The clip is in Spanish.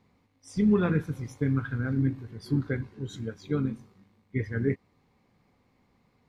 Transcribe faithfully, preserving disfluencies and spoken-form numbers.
Simular este sistema generalmente resulta en oscilaciones que se alejan del centro.